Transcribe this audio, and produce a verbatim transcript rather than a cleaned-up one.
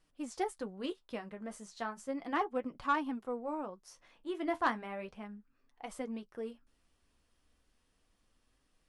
He's just a week younger, Missus Johnson, and I wouldn't tie him for worlds, even if I married him, I said meekly.